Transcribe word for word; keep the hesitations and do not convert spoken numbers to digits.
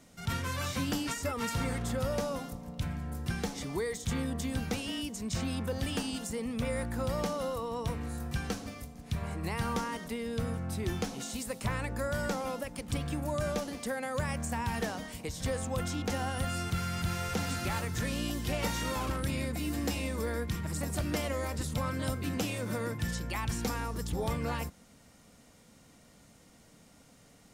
She's something spiritual. She wears juju beads and she believes in miracles. And now I do too. And she's the kind of girl that could take your world and turn her right side up. It's just what she does. She's got a dream catcher on her rearview mirror. Ever since I met her, I just wanna be near her. She got a smile that's warm like